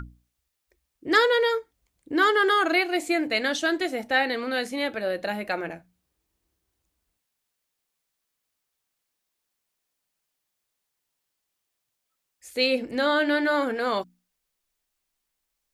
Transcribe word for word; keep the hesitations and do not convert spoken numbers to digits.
No, no, no. No, no, no, re reciente. No, yo antes estaba en el mundo del cine, pero detrás de cámara. Sí, no, no, no, no.